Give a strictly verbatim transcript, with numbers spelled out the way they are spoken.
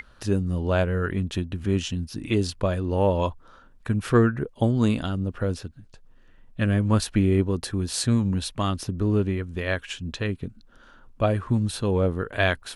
in the ladder into divisions is by law conferred only on the president, and I must be able to assume responsibility of the action taken by whomsoever acts